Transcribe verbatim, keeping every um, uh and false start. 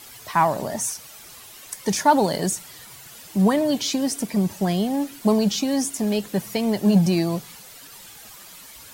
powerless. The trouble is, when we choose to complain, when we choose to make the thing that we do